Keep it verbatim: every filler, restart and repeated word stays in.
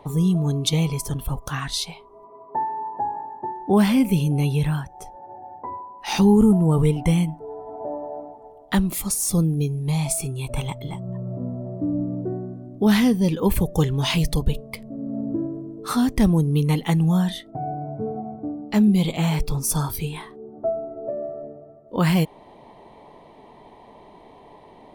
عظيم جالس فوق عرشه. وهذه النيرات حور وولدان أم فص من ماس يتلألأ؟ وهذا الأفق المحيط بك خاتم من الأنوار أم مرآة صافية؟ وهذا